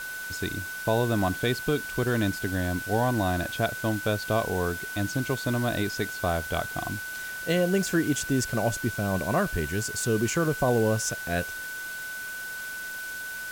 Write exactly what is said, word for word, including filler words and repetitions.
Follow them on Facebook, Twitter, and Instagram, or online at chat film fest dot org and central cinema eight six five dot com. And links for each of these can also be found on our pages, so be sure to follow us at